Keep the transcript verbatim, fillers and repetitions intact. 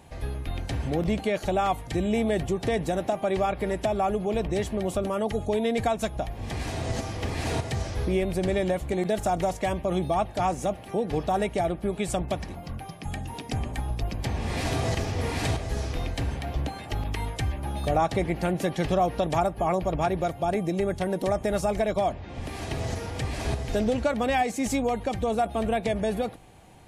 मोदी के खिलाफ दिल्ली में जुटे जनता परिवार के नेता। लालू बोले, देश में मुसलमानों को कोई नहीं निकाल सकता। पीएम से मिले लेफ्ट के लीडर, शारदा स्कैम पर हुई बात, कहा जब्त हो घोटाले के आरोपियों की संपत्ति। कड़ाके की ठंड से ठिठुरा उत्तर भारत, पहाड़ों पर भारी बर्फबारी, दिल्ली में ठंड ने तोड़ा तेरह साल का रिकॉर्ड। तेंदुलकर बने आईसीसी वर्ल्ड कप दो हज़ार पंद्रह के एम्बेसडर।